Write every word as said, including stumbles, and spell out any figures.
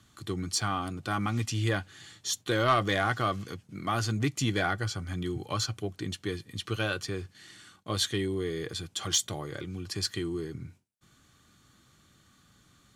dokumentaren. Der er mange af de her større værker, meget sådan vigtige værker, som han jo også har brugt inspireret til at, at skrive, øh, altså Tolstoj og alt muligt, til at skrive øh,